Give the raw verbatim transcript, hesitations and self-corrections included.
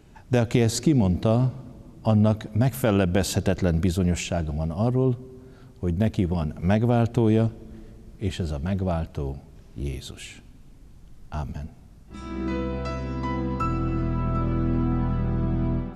De aki ezt kimondta, annak megfellebbezhetetlen bizonyossága van arról, hogy neki van megváltója, és ez a megváltó Jézus. Amen.